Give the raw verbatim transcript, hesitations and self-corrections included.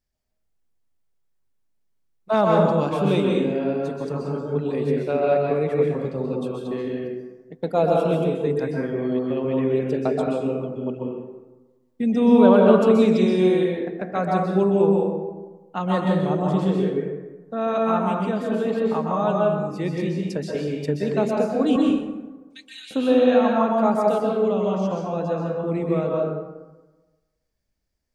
না বন্ধু, আসলেই আহ, যে কথা তুমি বললে সেটা একেবারেই সঠিক কথা বলেছো যে একটা কাজ আসলে চলতেই থাকে, ওই ধরো ওই লেভেলের যে কাজগুলো তুমি বললে। কিন্তু ব্যাপারটা হচ্ছে কি যে একটা কাজ যে করবো, আমি একজন মানুষ হিসেবে, তা আমি কি আসলে আমার নিজের যে ইচ্ছা সেই ইচ্ছাতেই কাজটা করি, আসলে আমার কাজটার উপর আমার সমাজ, আমার পরিবার